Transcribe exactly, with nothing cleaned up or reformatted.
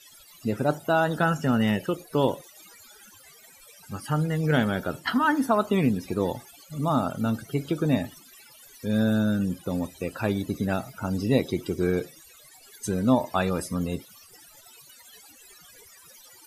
で、フラッターに関してはね、ちょっと、まあさんねんぐらい前からたまに触ってみるんですけど、まあなんか結局ね、うーんと思って懐疑的な感じで結局普通の iOS のネ